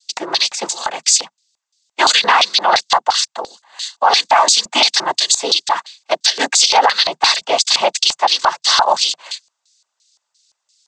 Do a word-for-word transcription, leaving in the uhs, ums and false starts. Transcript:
sellaiseksi vuodeksi. Jos näin minulle tapahtuu, olen täysin tietämätön siitä, että yksi elämäni tärkeistä hetkistä livahtaa ohi.